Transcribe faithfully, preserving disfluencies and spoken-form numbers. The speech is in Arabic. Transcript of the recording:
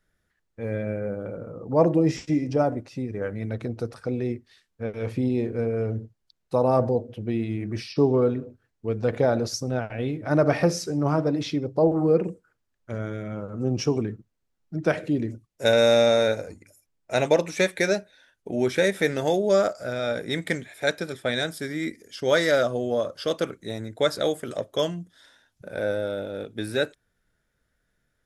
آه، برضو إشي إيجابي كثير، يعني إنك أنت تخلي آه، في آه، ترابط ب- بالشغل والذكاء الاصطناعي. أنا بحس إنه هذا الإشي بيطور آه، من شغلي. أنت احكي لي. آه انا برضو شايف كده، وشايف ان هو آه يمكن في حتة الفاينانس دي شوية هو شاطر، يعني كويس قوي في الارقام، آه بالذات